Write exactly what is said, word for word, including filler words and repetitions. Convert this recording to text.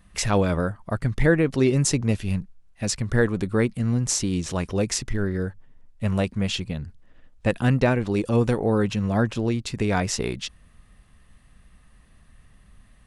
however, are comparatively insignificant as compared with the great inland seas like Lake Superior and Lake Michigan, that undoubtedly owe their origin largely to the Ice Age.